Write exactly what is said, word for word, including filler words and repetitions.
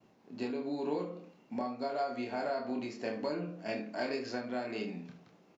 Jelebu Road, Mangala Vihara Buddhist Temple and Alexandra Lane.